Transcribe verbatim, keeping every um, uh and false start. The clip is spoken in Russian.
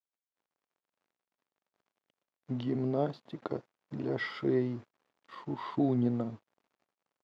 гимнастика для шеи шушунина